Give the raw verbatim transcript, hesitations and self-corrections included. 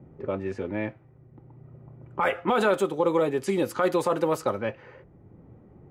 って感じですよね。はい。まあじゃあちょっとこれぐらいで次のやつ回答されてますからね。